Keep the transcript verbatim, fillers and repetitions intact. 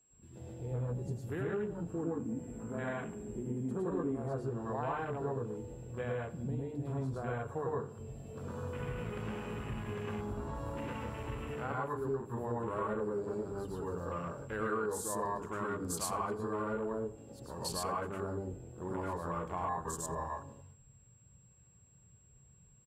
And it's very important that the utility has a reliability that maintains that accord. Haverfield performed right-of-way maintenance with uh, aerial saw to trim the sides of the right-of-way. It's called side trimming. And we also have topper saw.